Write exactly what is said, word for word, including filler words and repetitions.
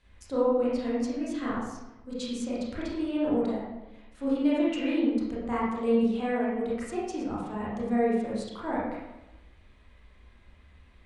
Stork went home to his house, which he set prettily in order, for he never dreamed but that the Lady Heron would accept his offer at the very first croak.